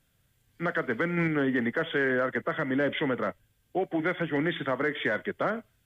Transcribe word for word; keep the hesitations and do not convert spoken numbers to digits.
να κατεβαίνουν γενικά σε αρκετά χαμηλά υψόμετρα. Όπου δεν θα χιονίσει θα βρέξει αρκετά.